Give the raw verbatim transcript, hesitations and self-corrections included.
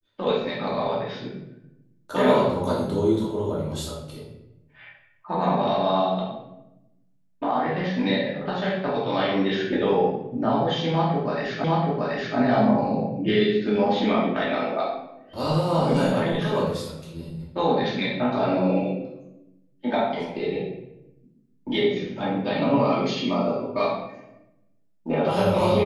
そうですね、香川です。香川の他にどういうところがありましたっけ？香川は、まあ、あれですね。私は行ったことないんですけど、直島とかですか、島とかですかね。あの、芸術の島みたいなのがああ、あるみはい、あたいです。れも香川でしたっけね。そうですね。なんかあの、期間限定で芸術祭みたいなのがある島だとか。で、私はその島